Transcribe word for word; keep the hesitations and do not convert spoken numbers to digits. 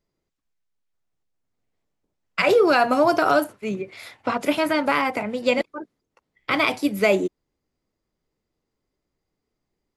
ايوه، ما هو ده قصدي. فهتروحي مثلا بقى تعملي يعني. انا اكيد زيك.